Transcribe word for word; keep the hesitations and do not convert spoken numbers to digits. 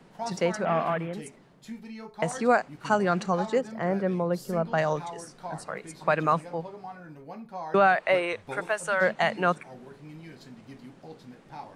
today to our audience. As you are a paleontologist and a molecular biologist. I'm sorry, it's quite a mouthful. You are a professor at North